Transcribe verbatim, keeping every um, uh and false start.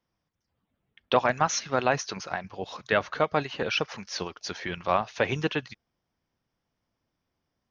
Doch ein massiver Leistungseinbruch, der auf körperliche Erschöpfung zurückzuführen war, verhinderte die